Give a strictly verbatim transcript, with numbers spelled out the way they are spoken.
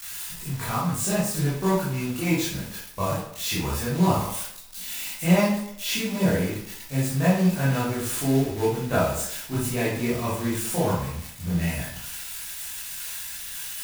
In common sense, to have broken the engagement, but she was in love. And she married, as many another fool woman does, with the idea of reforming the man.